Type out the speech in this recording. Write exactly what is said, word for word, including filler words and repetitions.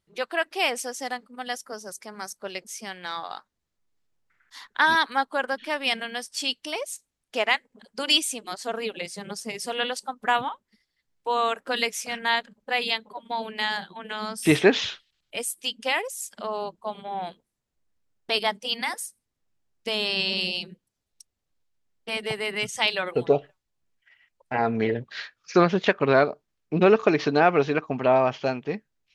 Yo creo que esas eran como las cosas que más coleccionaba. Ah, me acuerdo que habían unos chicles que eran durísimos, horribles. Yo no sé, solo los compraba por coleccionar. Traían como una, unos ¿Chistes? stickers o como pegatinas de, de, de, de, de Sailor Moon. Toto. Ah, mira. Esto me has hecho acordar. No los coleccionaba, pero sí los compraba bastante.